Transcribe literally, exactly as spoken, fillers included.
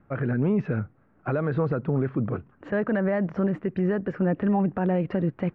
Et la nuit, ça, à la maison, ça tourne le football. C'est vrai qu'on avait hâte de tourner cet épisode parce qu'on a tellement envie de parler avec toi de tech.